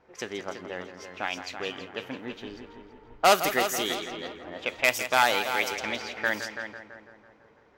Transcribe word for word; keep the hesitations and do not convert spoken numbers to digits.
Except these legendary giant squid in different reaches of the Great Sea. When the ship passes by, it creates a tremendous current